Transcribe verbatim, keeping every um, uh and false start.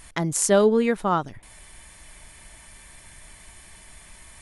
and so will your Father.